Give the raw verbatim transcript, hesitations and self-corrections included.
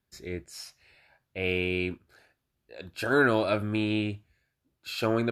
It's a journal of me showing the